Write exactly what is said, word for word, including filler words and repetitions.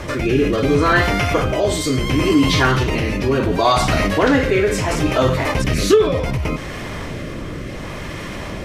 creative level design, but also some really challenging and enjoyable boss fights. One of my favorites has to be Okax.